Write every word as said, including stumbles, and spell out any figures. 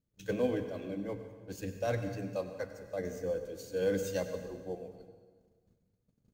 новый там намек, то есть ретаргетинг там как-то так сделать, то есть эр эс и по-другому.